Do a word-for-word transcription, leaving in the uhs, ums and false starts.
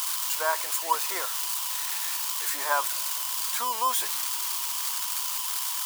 back and forth here. If you have two lucid